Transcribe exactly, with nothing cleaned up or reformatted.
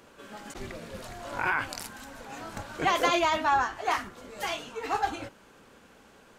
Ya, dah ya, bawa. Ya, saya bawa.